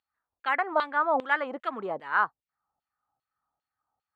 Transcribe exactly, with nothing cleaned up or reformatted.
கடன் வாங்காம உங்களால இருக்க முடியாதா?